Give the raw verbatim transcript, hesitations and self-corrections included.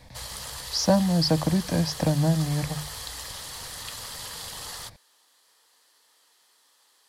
Самая закрытая страна мира.